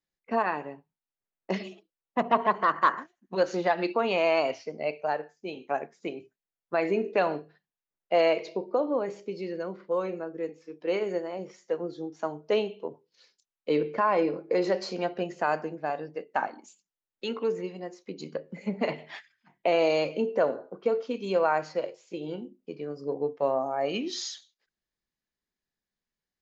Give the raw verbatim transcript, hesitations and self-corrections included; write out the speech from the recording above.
Cara, você já me conhece, né, claro que sim, claro que sim. Mas então, eh, tipo, como esse pedido não foi uma grande surpresa, né, estamos juntos há um tempo, eu e Caio, eu já tinha pensado em vários detalhes, inclusive na despedida. Eh, então, o que eu queria, eu acho, é sim, queria uns Google Boys.